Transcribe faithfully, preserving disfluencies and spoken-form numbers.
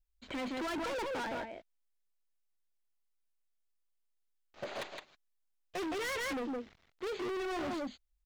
Test to identify it. Exactly! This mineral is